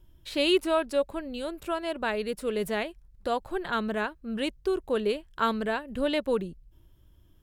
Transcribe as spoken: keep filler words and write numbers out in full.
সেই জ্বর যখন নিয়ন্ত্রণের বাইরে চলে যায়, তখন আমরা মৃত্যুর কোলে আমরা ঢলে পড়ি।